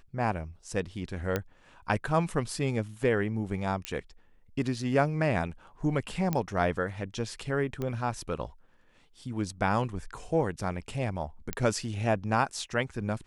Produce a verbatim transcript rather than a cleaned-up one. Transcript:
"Madam," said he to her, "I come from seeing a very moving object. It is a young man whom a camel driver had just carried to an hospital. He was bound with cords on a camel, because he had not strength enough